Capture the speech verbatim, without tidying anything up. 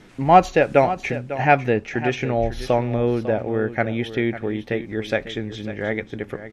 Modstep don't Modstep don't have the traditional have the traditional song mode song that we're kind of used to, to where you take your sections and drag it to different